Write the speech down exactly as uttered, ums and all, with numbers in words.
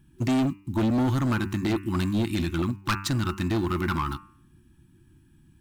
ഇന്ത്യയും ഗുൽമോഹർ മരത്തിന്റെ ഉണങ്ങിയ ഇലകളും പച്ച നിറത്തിന്റെ ഉറവിടമാണ്.